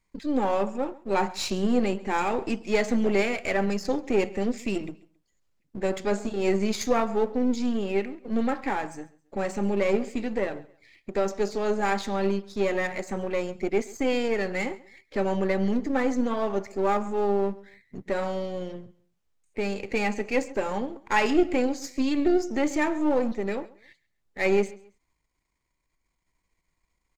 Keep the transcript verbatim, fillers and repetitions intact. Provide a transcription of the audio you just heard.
muito nova, latina e tal, e, e essa mulher era mãe solteira, tem um filho. Então, tipo assim, existe o avô com dinheiro numa casa, com essa mulher e o filho dela. Então, as pessoas acham ali que ela, essa mulher é interesseira, né? Que é uma mulher muito mais nova do que o avô. Então, tem, tem essa questão. Aí tem os filhos desse avô, entendeu? Aí, esse-